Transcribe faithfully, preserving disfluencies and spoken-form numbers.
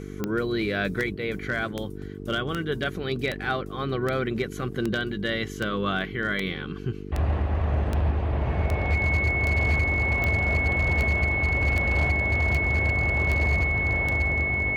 Really uh, great day of travel, but I wanted to definitely get out on the road and get something done today, so uh, here I am.